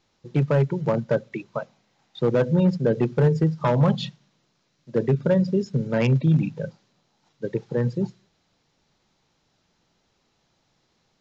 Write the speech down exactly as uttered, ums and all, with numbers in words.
eighty-five to one thirty-five. So that means the difference is how much? The difference is ninety liters. The difference is